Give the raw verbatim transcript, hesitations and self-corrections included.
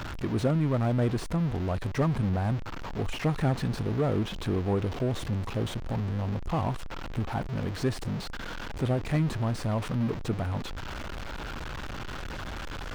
It was only when I made a stumble like a drunken man, or struck out into the road to avoid a horseman close upon me on the path, who had no existence, that I came to myself and looked about.